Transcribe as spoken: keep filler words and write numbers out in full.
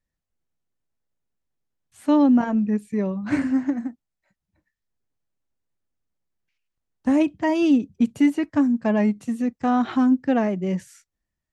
そうなんですよ。だいたいいちじかんからいちじかんはんくらいです。